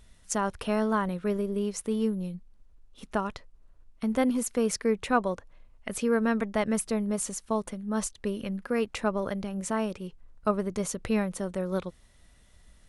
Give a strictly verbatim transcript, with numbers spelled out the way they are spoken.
South Carolina really leaves the Union, he thought, and then his face grew troubled as he remembered that Mister and Missus Fulton must be in great trouble and anxiety over the disappearance of their little